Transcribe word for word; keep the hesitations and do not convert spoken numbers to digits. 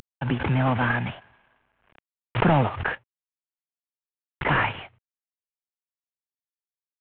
a byť milovaný. Prolog. Kaj.